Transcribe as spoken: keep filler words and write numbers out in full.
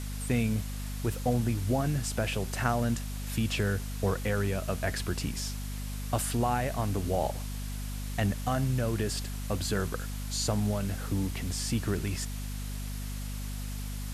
thing with only one special talent, feature, or area of expertise. A fly on the wall. An unnoticed observer. Someone who can secretly